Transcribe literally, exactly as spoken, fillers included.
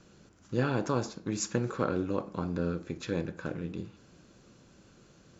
ya I thought we spent quite a lot on the picture and the card already